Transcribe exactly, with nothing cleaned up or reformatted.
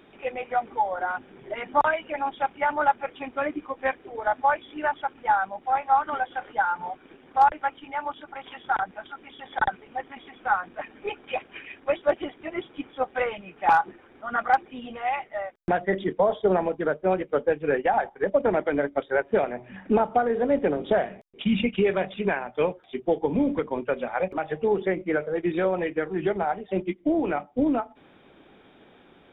che è meglio ancora, e poi che non sappiamo la percentuale di copertura, poi sì la sappiamo, poi no, non la sappiamo, poi vacciniamo sopra i sessanta, sotto i sessanta, in mezzo ai sessanta, questa gestione schizofrenica non avrà fine. Eh. Ma se ci fosse una motivazione di proteggere gli altri, potremmo prendere in considerazione, ma palesemente non c'è. Chi, chi è vaccinato si può comunque contagiare, ma se tu senti la televisione, i giornali, senti una, una